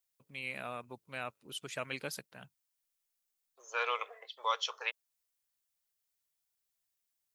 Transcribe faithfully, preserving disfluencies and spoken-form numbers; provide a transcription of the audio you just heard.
अपनी बुक में आप उसको शामिल कर सकते हैं। जरूर भाई, बहुत शुक्रिया।